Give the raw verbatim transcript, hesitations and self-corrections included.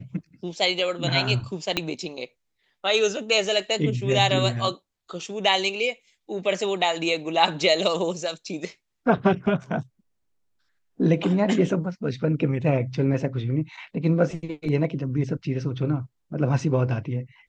खूब सारी रबड़ बनाएंगे, हाँ। खूब सारी बेचेंगे भाई। उस वक्त ऐसा लगता है खुशबूदार रबड़, और खुशबू डालने के लिए ऊपर से वो डाल दिया गुलाब जल और वो सब चीजें। लेकिन यार ये सब बस बचपन के में था, एक्चुअल में ऐसा कुछ भी नहीं। लेकिन बस ये है ना कि जब भी ये सब चीजें सोचो ना, मतलब हंसी बहुत आती है